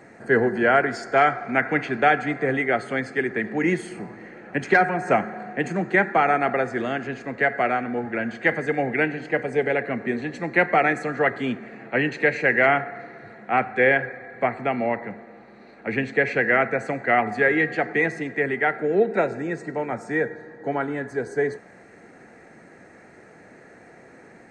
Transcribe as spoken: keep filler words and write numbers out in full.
ferroviário está na quantidade de interligações que ele tem. Por isso, a gente quer avançar. A gente não quer parar na Brasilândia, a gente não quer parar no Morro Grande. A gente quer fazer Morro Grande, a gente quer fazer Bela Campinas. A gente não quer parar em São Joaquim. A gente quer chegar até Parque da Moca. A gente quer chegar até São Carlos. E aí a gente já pensa em interligar com outras linhas que vão nascer, como a linha dezesseis.